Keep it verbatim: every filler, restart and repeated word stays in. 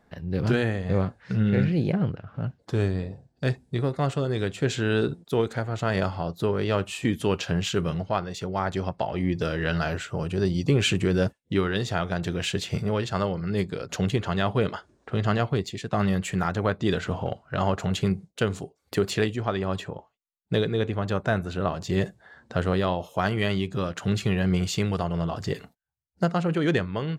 对吧？对，对吧？嗯，这是一样的哈。对，哎，你刚刚说的那个，确实作为开发商也好，作为要去做城市文化的一些挖掘和保育的人来说，我觉得一定是觉得有人想要干这个事情。因为我就想到我们那个重庆长江汇嘛，重庆长江汇其实当年去拿这块地的时候，然后重庆政府就提了一句话的要求，那个那个地方叫弹子石老街，他说要还原一个重庆人民心目当中的老街。那当时就有点懵，